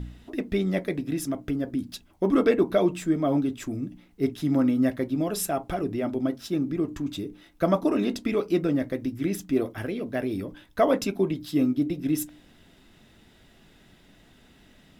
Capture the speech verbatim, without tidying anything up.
dhi piny nyaka digris ma piny abich. Obiro bedo ka ochwe maonge chung' e kimone nyaka gimoro sa apar odhiambo ma chieng' biro tuche, kama koro liet biro idho nyaka digris piero ariyo gariyo ka watieko odiechieng' gi digris